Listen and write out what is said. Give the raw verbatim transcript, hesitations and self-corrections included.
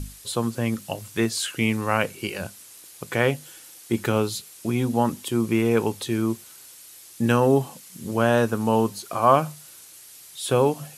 something of this screen right here, okay? Because we want to be able to know where the modes are. So